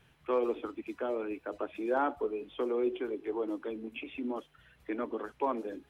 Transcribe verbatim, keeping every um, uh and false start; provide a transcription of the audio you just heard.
todos los certificados de discapacidad por el solo hecho de que, bueno, que hay muchísimos que no corresponden.